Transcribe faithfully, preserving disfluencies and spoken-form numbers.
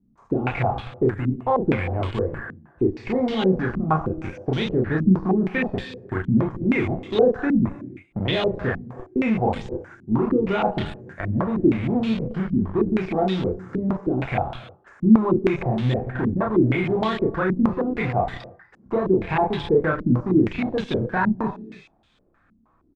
dot com is the ultimate outbreak. It streamlines your processes to make your business more efficient, which makes you less busy. MailChimp, invoices, legal documents, and everything you need to keep your business running with Stamps dot com. Seamlessly connect with every major marketplace and shopping cart. Schedule package pickups and see your cheapest and fastest